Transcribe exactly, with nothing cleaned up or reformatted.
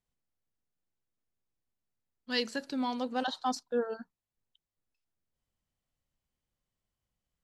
Oui, exactement. Donc voilà, je pense que